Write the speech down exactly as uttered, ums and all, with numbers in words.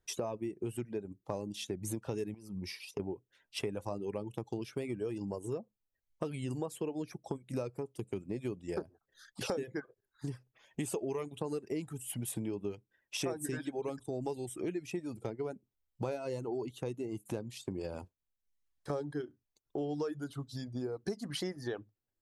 İşte abi özür dilerim falan, işte bizim kaderimizmiş işte bu şeyle falan, orangutan konuşmaya geliyor Yılmaz'la. Abi Yılmaz sonra buna çok komik bir lakap takıyordu. Ne diyordu ya? İşte işte orangutanların en kötüsü müsün diyordu. İşte Kanka senin gibi orangutan olmaz olsun. Öyle bir şey diyordu kanka. Ben bayağı yani o hikayede etkilenmiştim ya. Kanka o olay da çok iyiydi ya. Peki bir şey diyeceğim.